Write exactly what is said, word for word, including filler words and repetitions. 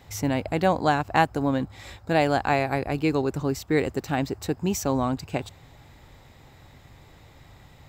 And I, I don't laugh at the woman, but I, I, I giggle with the Holy Spirit at the times it took me so long to catch.